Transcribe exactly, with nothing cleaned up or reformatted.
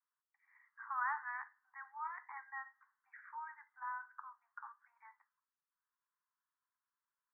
However, the war ended before the plans could be completed.